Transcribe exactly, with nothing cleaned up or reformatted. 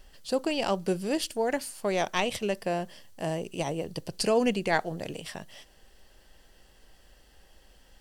Zo kun je al bewust worden voor jouw eigenlijke, uh, ja, de patronen die daaronder liggen.